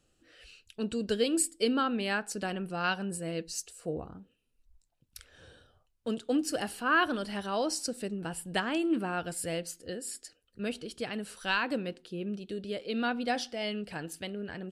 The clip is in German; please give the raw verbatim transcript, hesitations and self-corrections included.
Und du dringst immer mehr zu deinem wahren Selbst vor. Und um zu erfahren und herauszufinden, was dein wahres Selbst ist, möchte ich dir eine Frage mitgeben, die du dir immer wieder stellen kannst, wenn du in einem